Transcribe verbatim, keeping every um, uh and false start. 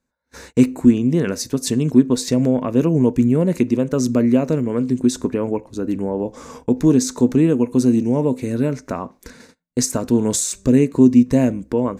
E quindi nella situazione in cui possiamo avere un'opinione che diventa sbagliata nel momento in cui scopriamo qualcosa di nuovo, oppure scoprire qualcosa di nuovo che in realtà è stato uno spreco di tempo,